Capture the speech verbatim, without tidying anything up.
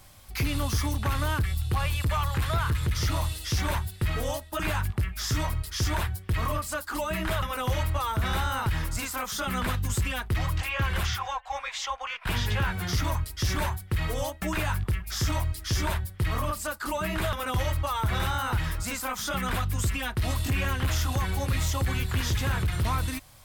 Kino şurbana, мои балуна. Шо, шо, опа, я. Шо, шо, рот закрой нормально, опа, ага. Здесь Равшана Матусняк. Будь реальным чуваком и все будет ништяк. Шо, шо, опа, я. Шо, шо, рот закрой нормально, опа, ага. Здесь Равшана Матусняк. Будь реальным чуваком и все будет ништяк.